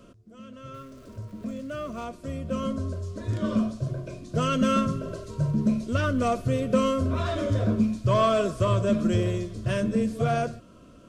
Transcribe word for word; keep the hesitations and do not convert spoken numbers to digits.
Ghana, we now have freedom. Ghana, land of freedom. Toils of the brave and the sweat